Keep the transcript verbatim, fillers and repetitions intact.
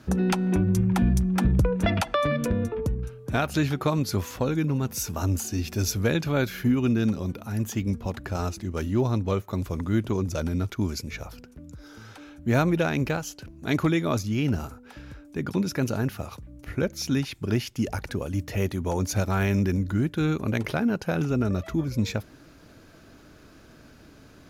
Herzlich willkommen zur Folge Nummer zwanzig des weltweit führenden und einzigen Podcasts über Johann Wolfgang von Goethe und seine Naturwissenschaft. Wir haben wieder einen Gast, einen Kollegen aus Jena. Der Grund ist ganz einfach. Plötzlich bricht die Aktualität über uns herein, denn Goethe und ein kleiner Teil seiner Naturwissenschaft